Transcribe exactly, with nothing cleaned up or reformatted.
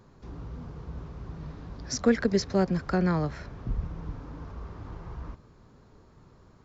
сколько бесплатных каналов